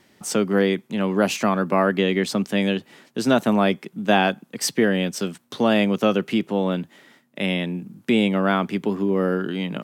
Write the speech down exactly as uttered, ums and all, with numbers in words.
so great, you know, restaurant or bar gig or something. There's there's nothing like that experience of playing with other people and and being around people who are, you know,